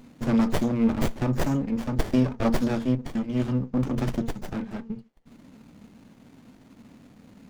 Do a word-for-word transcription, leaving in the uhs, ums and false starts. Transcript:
Formationen aus Panzern, Infanterie, Artillerie, Pionieren und Unterstützungseinheiten.